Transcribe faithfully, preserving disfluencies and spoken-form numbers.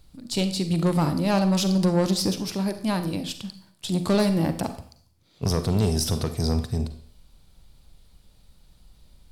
cięcie, bigowanie, ale możemy dołożyć też uszlachetnianie jeszcze, czyli kolejny etap. Zatem nie jest to takie zamknięte.